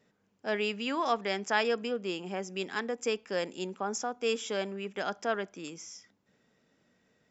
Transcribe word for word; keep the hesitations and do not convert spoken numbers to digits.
a review of the entire building has been undertaken in consultation with the authorities